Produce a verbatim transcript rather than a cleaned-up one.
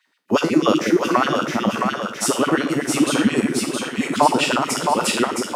What you love, true, what I love, true, what I love. Celebrity interviews, reviews, call the shots, call the shots.